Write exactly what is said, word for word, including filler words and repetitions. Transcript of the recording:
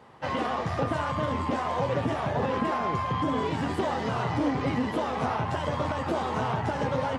往上蹦跳，我们跳，我们跳，鼓一直撞啊，鼓一直撞啊，大家都在撞啊，大家都在